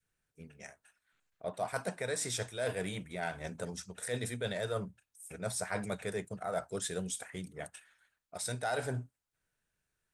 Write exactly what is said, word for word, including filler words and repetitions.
يعني قطع حتى الكراسي شكلها غريب، يعني انت مش متخيل إن في بني ادم في نفس حجمك كده يكون قاعد على الكرسي ده، مستحيل يعني. اصل انت عارف انت